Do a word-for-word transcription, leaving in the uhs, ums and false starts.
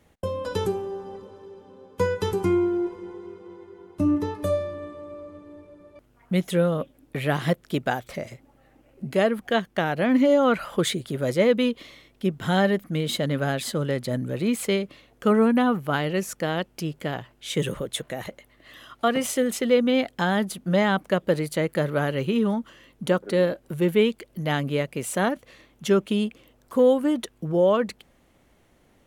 मित्रों, राहत की बात है, गर्व का कारण है और खुशी की वजह भी कि भारत में शनिवार सोलह जनवरी से कोरोना वायरस का टीका शुरू हो चुका है। और इस सिलसिले में आज मैं आपका परिचय करवा रही हूँ डॉक्टर विवेक नांगिया के साथ, जो कि कोविड वार्ड